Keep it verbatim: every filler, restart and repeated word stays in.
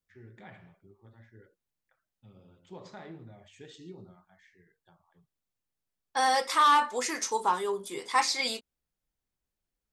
是干什么？比如说它是呃做菜用的、学习用的，还是干嘛用的？呃，它不是厨房用具，它是一